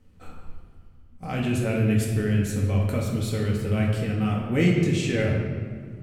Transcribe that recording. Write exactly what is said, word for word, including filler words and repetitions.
I just had an experience about customer service that I cannot wait to share.